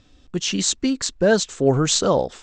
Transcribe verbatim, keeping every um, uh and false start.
but she speaks best for herself.